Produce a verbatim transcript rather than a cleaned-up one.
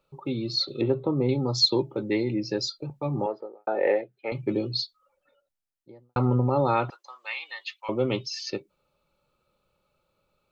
Com isso, eu já tomei uma sopa deles, é super famosa lá, é Campbell's. E é numa lata também, né, tipo, obviamente, se você